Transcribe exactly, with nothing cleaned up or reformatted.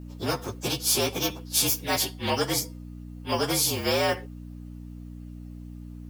Има по три-четири чисти, значи мога да, мога да живея